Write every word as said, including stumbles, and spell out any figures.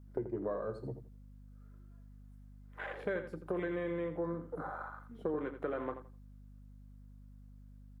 tukivaasi. Se, että se tuli niin, niin kuin suunnittelematta